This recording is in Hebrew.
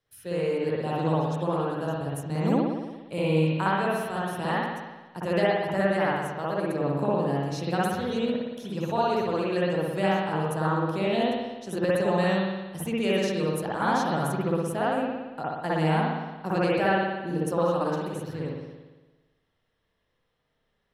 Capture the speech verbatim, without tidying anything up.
ולהעביר לו חשבון או לדעת בעצמנו. אגב, פאנ פאקט, אתה יודע, אתה יודע, ספרת לי את המקור לדעתי, שגם שכירים כביכול יכולים לדווח על הוצאה מוכרת, שזה בעצם אומר, עשיתי איזושהי הוצאה שהמעסיק לא כיסה לי עליה, אבל היא הייתה לצורך עבודה שלי כשכיר.